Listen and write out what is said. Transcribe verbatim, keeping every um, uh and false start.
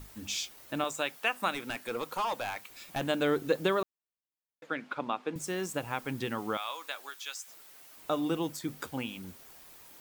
And I was like, that's not even that good of a callback. And then there there were different comeuppances that happened in a row that were just a little too clean.